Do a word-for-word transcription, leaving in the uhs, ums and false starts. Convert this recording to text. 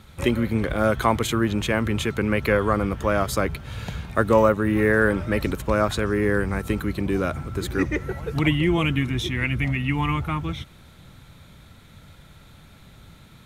I think we can uh, accomplish a region championship and make a run in the playoffs like our goal every year and make it to the playoffs every year, and I think we can do that with this group. What do you want to do this year? Anything that you want to accomplish?